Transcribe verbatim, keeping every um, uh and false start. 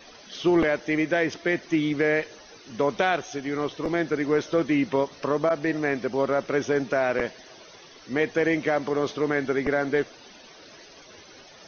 sulle attività ispettive, dotarsi di uno strumento di questo tipo probabilmente può rappresentare mettere in campo uno strumento di grande